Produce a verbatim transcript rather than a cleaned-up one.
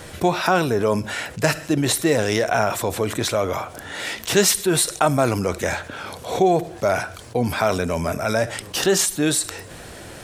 på herligdom dette mysteriet er for folkeslaget. Kristus er mellom dere, håpet om herligdommen, eller Kristus